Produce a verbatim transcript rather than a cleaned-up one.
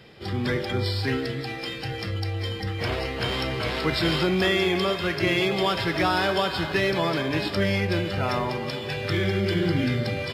To make the scene, which is the name of the game. Watch a guy, watch a dame on any street in town.